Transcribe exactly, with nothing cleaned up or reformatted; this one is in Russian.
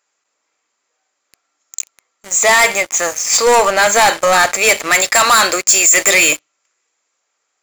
задница слово назад была ответом а не команда уйти из игры